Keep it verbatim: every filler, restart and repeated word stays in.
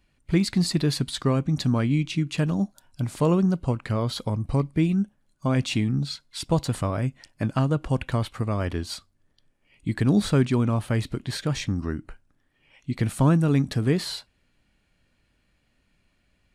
Please consider subscribing to my YouTube channel and following the podcast on Podbean, iTunes, Spotify, and other podcast providers. You can also join our Facebook discussion group. You can find the link to this